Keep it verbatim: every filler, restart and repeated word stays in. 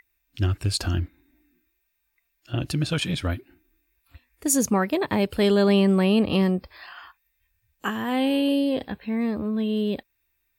Not this time. Uh, to Miss O'Shea's right. This is Morgan. I play Lillian Lane, and I apparently